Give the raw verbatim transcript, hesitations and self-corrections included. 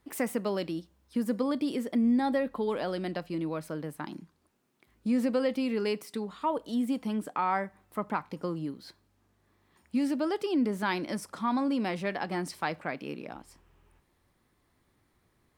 Accessibility. Usability is another core element of universal design. Usability relates to how easy things are for practical use. Usability in design is commonly measured against five criteria.